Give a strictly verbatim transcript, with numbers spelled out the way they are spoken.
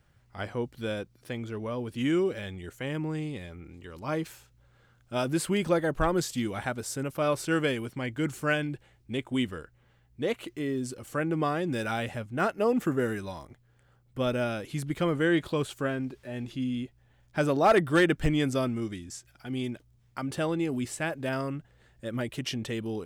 I hope that things are well with you and your family and your life. Uh, this week, like I promised you, I have a Cinephile survey with my good friend, Nick Weaver. Nick is a friend of mine that I have not known for very long, but uh, he's become a very close friend, and he has a lot of great opinions on movies. I mean, I'm telling you, we sat down at my kitchen table